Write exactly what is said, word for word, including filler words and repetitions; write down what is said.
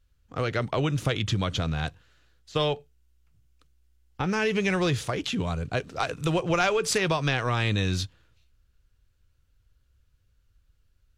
I like. I wouldn't fight you too much on that. So I'm not even going to really fight you on it. I, I, the, what I would say about Matt Ryan is